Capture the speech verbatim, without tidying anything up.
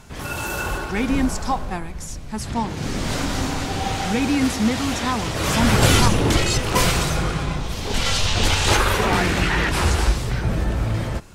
Radiant's top barracks has fallen. Radiant's middle tower is under attack.